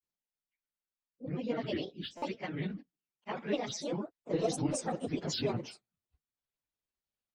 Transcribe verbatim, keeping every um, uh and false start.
No hi ha d'haver, històricament, cap negació de les dues certificacions.